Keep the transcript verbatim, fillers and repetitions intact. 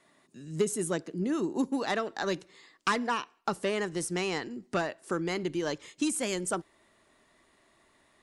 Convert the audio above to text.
this is like new. I don't like, I'm not a fan of this man, but for men to be like, he's saying something